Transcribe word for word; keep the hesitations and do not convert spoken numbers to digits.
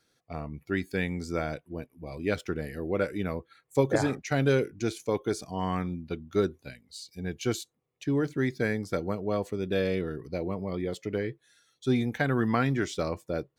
um, three things that went well yesterday or whatever, you know, focusing, yeah. trying to just focus on the good things. And it's just two or three things that went well for the day or that went well yesterday. So you can kind of remind yourself that